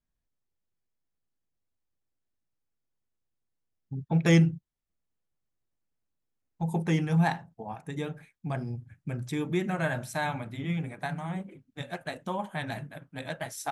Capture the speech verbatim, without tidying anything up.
Không tin. Không, không tin nữa bạn. Ủa tự dưng mình mình chưa biết nó ra làm sao mà tự nhiên người ta nói lợi ích lại tốt hay là lợi ích lại